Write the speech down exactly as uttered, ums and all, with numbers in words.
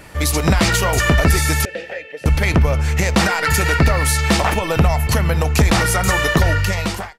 With nitro, addicted to the paper, the paper, hypnotic to the thirst. I'm pulling off criminal capers. I know the cocaine crack.